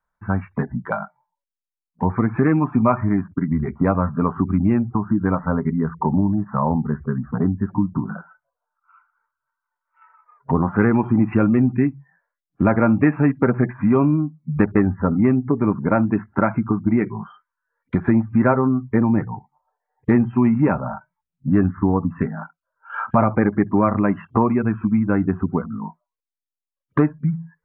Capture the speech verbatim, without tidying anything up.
esa estética. Ofreceremos imágenes privilegiadas de los sufrimientos y de las alegrías comunes a hombres de diferentes culturas. Conoceremos inicialmente la grandeza y perfección de pensamiento de los grandes trágicos griegos, que se inspiraron en Homero, en su Ilíada y en su Odisea, para perpetuar la historia de su vida y de su pueblo. Tespis